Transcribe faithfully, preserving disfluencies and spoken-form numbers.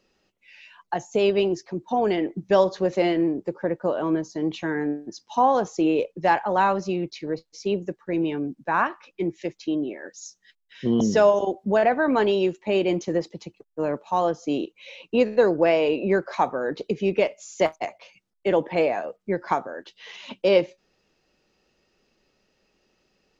a savings component built within the critical illness insurance policy that allows you to receive the premium back in fifteen years. Mm. So whatever money you've paid into this particular policy, either way, you're covered. If you get sick, it'll pay out. You're covered. If